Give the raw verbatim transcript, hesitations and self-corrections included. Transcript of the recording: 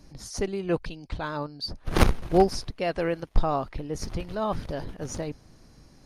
silly-looking clowns waltzed together in the park, eliciting laughter as they